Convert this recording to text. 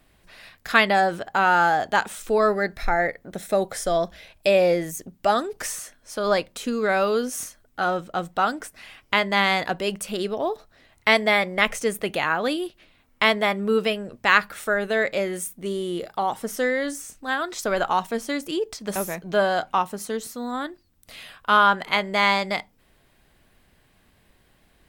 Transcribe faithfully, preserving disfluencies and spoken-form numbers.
kind of uh, that forward part, the forecastle, is bunks. So like two rows of, of bunks, and then a big table. And then next is the galley. And then moving back further is the officers' lounge, so where the officers eat, the okay. the officers' salon. Um, and then